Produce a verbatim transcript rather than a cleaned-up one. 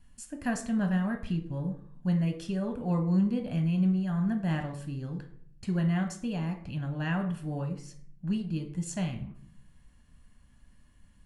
It's the custom of our people, when they killed or wounded an enemy on the battlefield, to announce the act in a loud voice. We did the same.